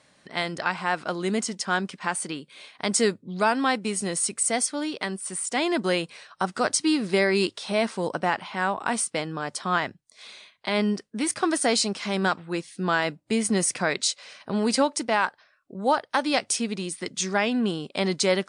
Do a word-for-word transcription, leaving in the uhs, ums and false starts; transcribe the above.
and I have a limited time capacity. And to run my business successfully and sustainably, I've got to be very careful about how I spend my time. And this conversation came up with my business coach, and we talked about what are the activities that drain me energetically